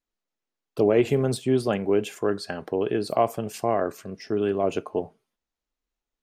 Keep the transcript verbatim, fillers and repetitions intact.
The way humans use language, for example, is often far from truly logical.